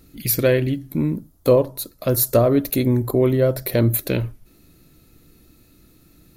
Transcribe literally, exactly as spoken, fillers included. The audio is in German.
Israeliten dort, als David gegen Goliath kämpfte.